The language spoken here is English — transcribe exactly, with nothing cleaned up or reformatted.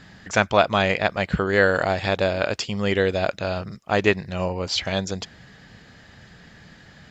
example, at my at my career, I had a, a team leader that um, I didn't know was trans until